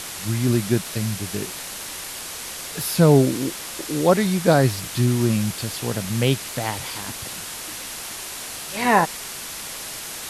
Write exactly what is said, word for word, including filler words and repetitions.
really good thing to do. So what are you guys doing to sort of make that happen? Yeah.